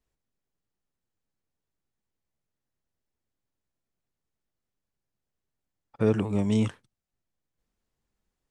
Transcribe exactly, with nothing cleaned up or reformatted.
حلو جميل.